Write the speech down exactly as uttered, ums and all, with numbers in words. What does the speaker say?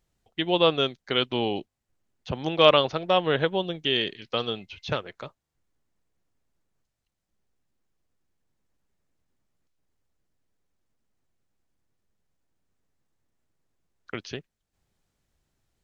거기보다는 그래도 전문가랑 상담을 해보는 게 일단은 좋지 않을까? 그렇지?